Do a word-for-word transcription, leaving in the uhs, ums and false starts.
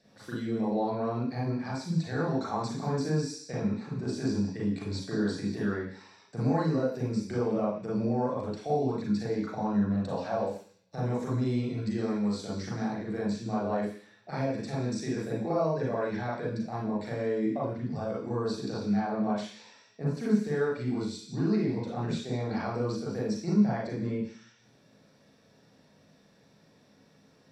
for you in the long run and has some terrible consequences. And this isn't a conspiracy theory. The more you let things build up, the more of a toll it can take on your mental health. I know for me, in dealing with some traumatic events in my life, I had the tendency to think, well, they've already happened, I'm okay, other people have it worse, it doesn't matter much. And through therapy was really able to understand how those events impacted me